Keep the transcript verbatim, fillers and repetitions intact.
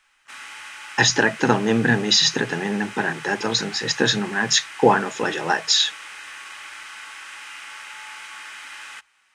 Es tracta del membre més estretament emparentat als ancestres anomenats coanoflagel·lats.